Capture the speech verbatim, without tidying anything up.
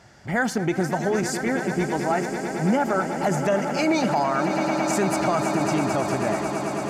Harrison, because the Holy Spirit in people's lives never has done any harm since Constantine till today.